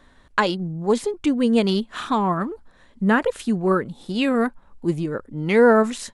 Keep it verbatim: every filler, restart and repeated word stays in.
I wasn't doing any harm. Not if you weren't here with your nerves.